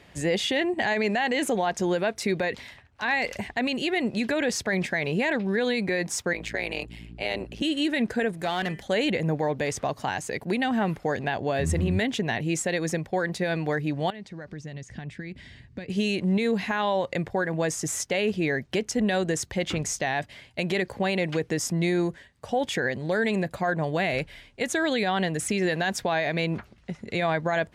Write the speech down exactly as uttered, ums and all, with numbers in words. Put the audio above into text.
position. I mean, that is a lot to live up to, but I I mean, even you go to spring training. He had a really good spring training, and he even could have gone and played in the World Baseball Classic. We know how important that was, and he mentioned that. He said it was important to him where he wanted to represent his country, but he knew how important it was to stay here, get to know this pitching staff, and get acquainted with this new culture and learning the Cardinal way. It's early on in the season, and that's why, I mean, you know, I brought up